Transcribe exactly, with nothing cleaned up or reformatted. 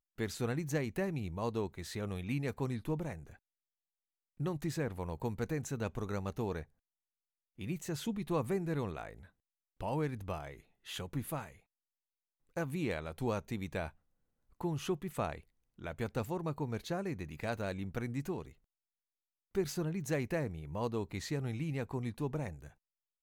Personalizza i temi in modo che siano in linea con il tuo brand. Non ti servono competenze da programmatore. Inizia subito a vendere online. Powered by Shopify. Avvia la tua attività con Shopify, la piattaforma commerciale dedicata agli imprenditori. Personalizza i temi in modo che siano in linea con il tuo brand.